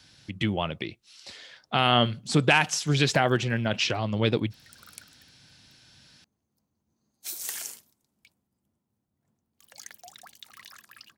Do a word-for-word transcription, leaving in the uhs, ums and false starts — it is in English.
we do want to be. Um, so that's resist average in a nutshell, and the way that we.